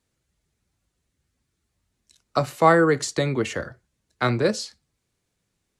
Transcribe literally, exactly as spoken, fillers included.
A fire extinguisher. And this?